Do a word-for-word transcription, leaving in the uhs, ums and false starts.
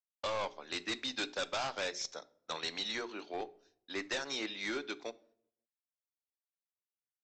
Or, les débits de tabac restent, dans les milieux ruraux, les derniers lieux de consommation.